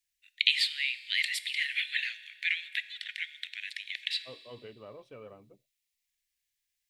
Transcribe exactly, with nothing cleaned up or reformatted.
eso de poder respirar bajo el agua. Pero tengo otra pregunta para ti, Jefferson. O- ok, claro, sí, adelante.